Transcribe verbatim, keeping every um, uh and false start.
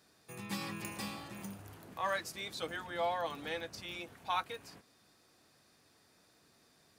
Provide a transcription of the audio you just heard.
All right, Steve, so here we are on Manatee Pocket.